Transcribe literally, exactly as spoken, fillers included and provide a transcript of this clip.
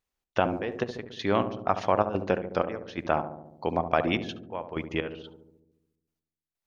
També té seccions a fora del territori occità, com a París o a Poitiers.